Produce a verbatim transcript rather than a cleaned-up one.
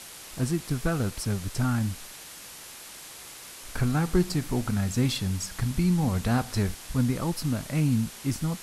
as it develops over time. Collaborative organizations can be more adaptive when the ultimate aim is not